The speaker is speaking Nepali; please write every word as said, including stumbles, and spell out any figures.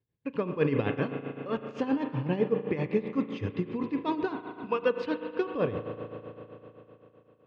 कम्पनीबाट अचानक हराएको प्याकेजको क्षतिपूर्ति पाउँदा म त छक्क परे।